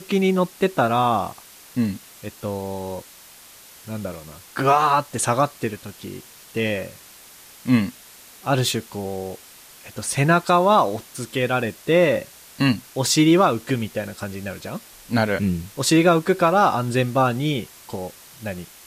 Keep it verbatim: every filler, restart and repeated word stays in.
機に乗ってたら、うん、えっとなんだろうな、グワーって下がってる時って、うん、ある種こう、えっと、背中は追っつけられて、うん、お尻は浮くみたいな感じになるじゃん。なる、うん、お尻が浮くから安全バーにこう何